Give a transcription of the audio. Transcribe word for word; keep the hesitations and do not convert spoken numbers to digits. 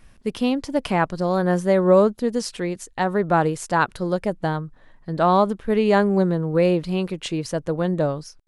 They came to the capital, and as they rode through the streets, everybody stopped to look at them, and all the pretty young women waved handkerchiefs at the windows.